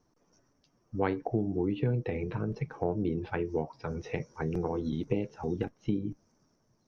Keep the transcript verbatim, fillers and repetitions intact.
惠顧每張訂單即可免費獲贈赤米愛爾啤酒一支